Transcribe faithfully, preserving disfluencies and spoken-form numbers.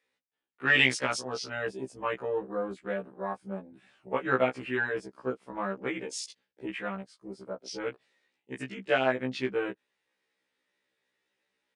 Greetings, constant listeners. It's Michael Rose Red Rothman. What you're about to hear is a clip from our latest Patreon exclusive episode. It's a deep dive into the